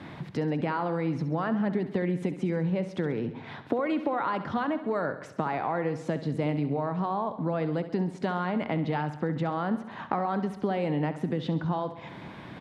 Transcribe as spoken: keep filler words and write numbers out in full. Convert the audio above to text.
In the gallery's one hundred thirty-six year history, forty-four iconic works by artists such as Andy Warhol, Roy Lichtenstein, and Jasper Johns are on display in an exhibition called